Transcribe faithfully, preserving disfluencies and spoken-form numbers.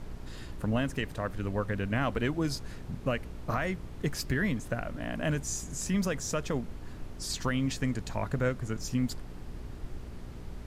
from landscape photography to the work I did now. But it was like, I experienced that, man. And it's, it seems like such a strange thing to talk about, because it seems